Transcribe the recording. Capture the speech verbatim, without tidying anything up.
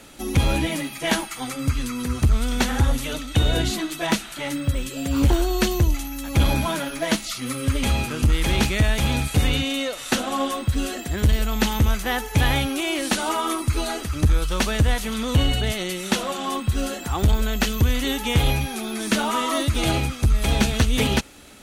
Putting it down on you. Now you're pushing back at me. I don't wanna let you leave. Cause baby girl, you feel so good. And little mama, that thing is so good. And girl, the way that you move it, so good. I wanna do it again. Wanna do it again.